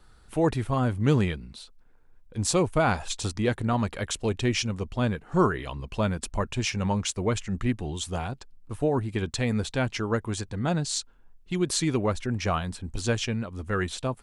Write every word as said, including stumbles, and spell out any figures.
forty-five millions. And so fast does the economic exploitation of the planet hurry on the planet's partition amongst the Western peoples that, before he could attain the stature requisite to menace, he would see the Western giants in possession of the very stuff